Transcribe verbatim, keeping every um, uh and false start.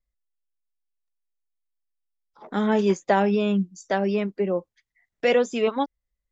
Ay, está bien, está bien, pero, pero si vemos